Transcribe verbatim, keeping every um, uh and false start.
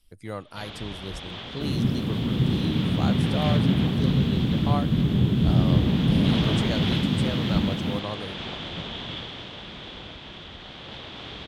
If you're on iTunes listening, please leave a review, five stars if you feel it in your heart. Um, and go check out the YouTube channel. Not much going on there.